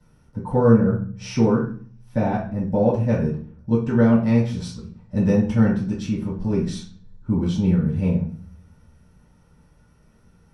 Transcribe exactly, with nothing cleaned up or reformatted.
The coroner, short, fat, and bald-headed, looked around anxiously and then turned to the chief of police, who was near at hand.